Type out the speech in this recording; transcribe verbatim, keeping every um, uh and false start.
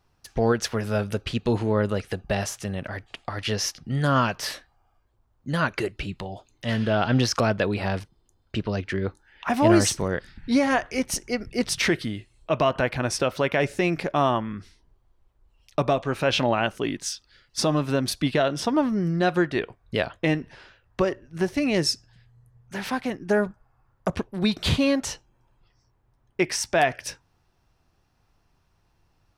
sports where the the people who are like the best in it are are just not not good people, and uh, I'm just glad that we have people like Drew I've in always, our sport. Yeah, it's it, it's tricky about that kind of stuff. Like I think um, about professional athletes, some of them speak out and some of them never do. Yeah, and but the thing is, they're fucking they're a, we can't expect